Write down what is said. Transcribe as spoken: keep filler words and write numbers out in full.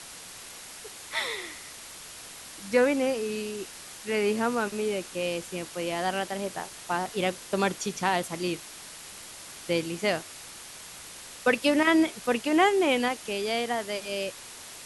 Yo vine y le dije a mami de que si me podía dar la tarjeta para ir a tomar chicha al salir del liceo. Porque una, ne- porque una nena que ella era de